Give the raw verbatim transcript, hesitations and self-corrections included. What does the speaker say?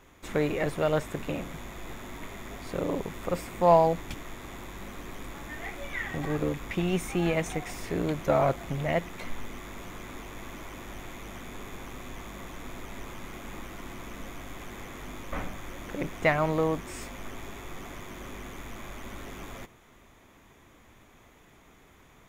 three as well as the game. So first of all, go to P C S X two dot net. Click downloads.